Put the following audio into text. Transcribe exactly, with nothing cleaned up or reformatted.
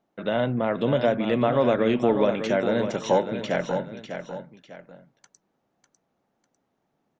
مردم قبیله من را برای قربانی کردن انتخاب می‌کردند.